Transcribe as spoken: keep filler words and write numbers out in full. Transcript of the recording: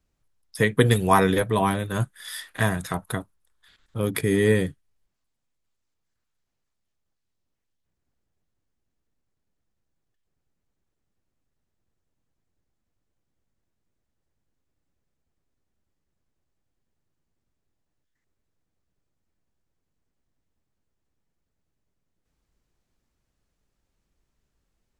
เทคเป็นหนึ่งวันเรียบร้อยแล้วนะอ่าครับครับโอเค